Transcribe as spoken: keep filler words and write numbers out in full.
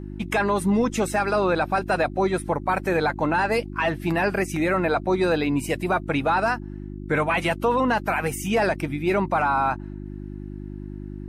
Mexicanos, mucho se ha hablado de la falta de apoyos por parte de la CONADE. Al final recibieron el apoyo de la iniciativa privada, pero vaya, toda una travesía la que vivieron para